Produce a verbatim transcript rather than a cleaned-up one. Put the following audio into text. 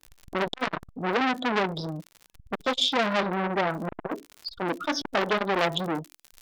L'auteur de Yamato Yagi, Takashi Harada Nobu, sont les principales gares de la ville.